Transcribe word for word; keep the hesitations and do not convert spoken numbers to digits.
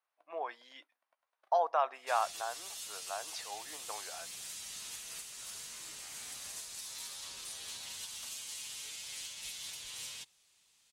莫伊，澳大利亚男子篮球运动员。